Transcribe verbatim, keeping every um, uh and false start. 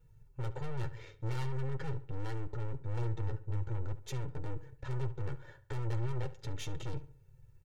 ꯃꯈꯣꯏꯅ ꯌꯥꯝꯅ ꯃꯈꯜ ꯂꯟ ꯊꯨꯝ ꯂꯧꯗꯨꯅ ꯅꯤꯡꯊꯧꯒꯤ ꯆꯤꯡ ꯑꯗꯨ ꯊꯥꯗꯣꯛꯇꯨꯅ ꯀꯟꯗꯍꯥꯔꯗ ꯆꯪꯁꯤꯟꯈꯤ꯫